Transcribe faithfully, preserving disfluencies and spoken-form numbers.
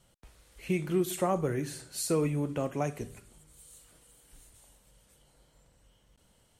He grew strawberries so you would not like it.